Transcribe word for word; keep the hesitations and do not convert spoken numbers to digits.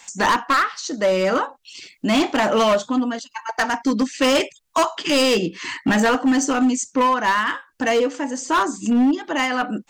a parte dela, né, pra, lógico, quando ela estava tudo feito, ok, mas ela começou a me explorar para eu fazer sozinha, para ela